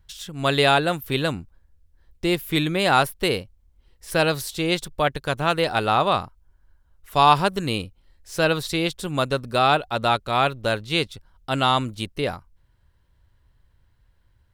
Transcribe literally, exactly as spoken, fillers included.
Malayalam film ते फिल्में आस्तै सर्वश्रेश्ठ पटकथा दे अलावा, फ़ाहद ने सर्वश्रेश्ठ मददगार अदाकार दर्जे च अनाम जित्तेआ।